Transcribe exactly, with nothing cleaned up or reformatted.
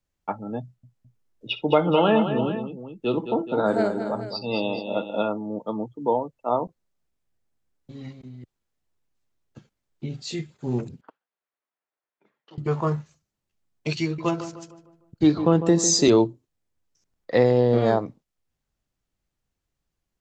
bairro, né? Tipo, o bairro não é ruim, pelo contrário, o bairro Aham. assim, é, é, é mu- é muito bom e tal. E, e tipo, o que que acon- o que que acon- o que que aconteceu? É, Hum.